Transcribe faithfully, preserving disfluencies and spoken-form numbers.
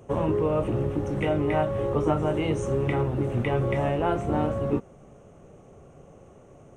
I'm perfect to get me high, cause as I did soon, I'm gonna get me high last last.